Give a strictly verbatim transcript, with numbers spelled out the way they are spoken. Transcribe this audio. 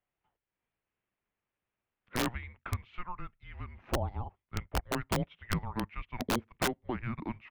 Having considered it even further and put my thoughts together, not just off the top of my head,